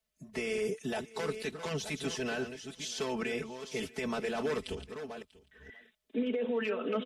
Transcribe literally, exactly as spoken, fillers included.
de la Corte Constitucional sobre el tema del aborto. Mire, Julio, nos